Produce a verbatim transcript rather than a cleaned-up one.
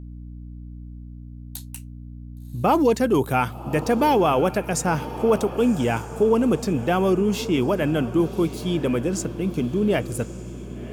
Babu wata doka da ta ba wa wata ƙasa ko wata ƙungiya ko wani mutum damar rushe waɗannan dokoki da Majalisar Ɗinkin Duniya ta zartar.